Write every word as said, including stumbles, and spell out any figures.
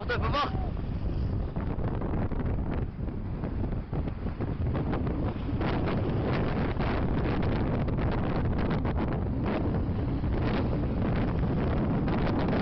Wacht even, wacht!